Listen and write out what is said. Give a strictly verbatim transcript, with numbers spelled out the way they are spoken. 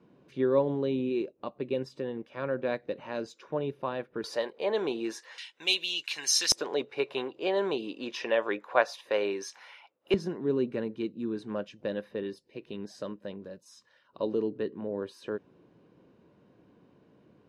If you're only up against an encounter deck that has twenty-five percent enemies, maybe consistently picking enemy each and every quest phase isn't really going to get you as much benefit as picking something that's a little bit more certain.